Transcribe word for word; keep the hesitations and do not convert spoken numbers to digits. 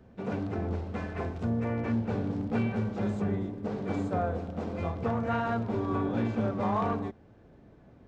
Je suis tout seul dans ton amour et je m'ennuie.